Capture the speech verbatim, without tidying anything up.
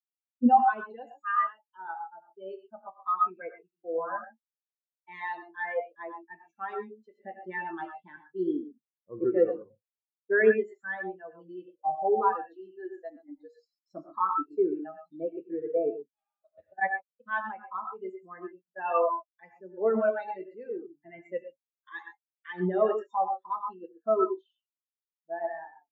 You know, I just had a, a big cup of coffee right before, and I, I, I'm trying to cut down on my caffeine. Oh, because during this time, you know, we need a whole lot of Jesus and, and just some coffee too, you know, to make it through the day. But I had my coffee this morning, so I said, Lord, what am I going to do? And I said, I, I know it's called Coffee with Coach, but uh,